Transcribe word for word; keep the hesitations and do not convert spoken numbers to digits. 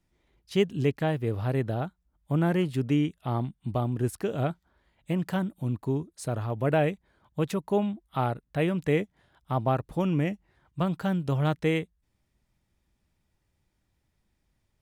ᱪᱮᱫ ᱞᱮᱠᱟᱭ ᱵᱮᱣᱦᱟᱨ ᱮᱫᱟ ᱚᱱᱟᱨᱮ ᱡᱩᱫᱤ ᱟᱢ ᱵᱟᱢ ᱨᱟᱹᱥᱠᱟᱹᱜᱼᱟ, ᱮᱱᱠᱷᱟᱱ ᱩᱱᱠᱩ ᱥᱟᱨᱦᱟᱣ ᱵᱟᱰᱟᱭ ᱚᱪᱚᱠᱚᱢ ᱟᱨ ᱛᱟᱭᱚᱢᱛᱮ ᱟᱵᱟᱨ ᱯᱷᱳᱱ ᱢᱮ ᱵᱟᱝᱠᱷᱟᱱ ᱫᱚᱲᱦᱟᱛᱮ